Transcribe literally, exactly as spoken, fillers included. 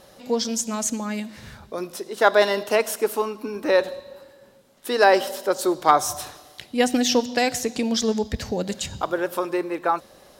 Кожен з нас має. Und ich habe einen Text gefunden, der vielleicht dazu passt. Я знайшов текст, який, можливо, підходить. Aber von dem wir ganz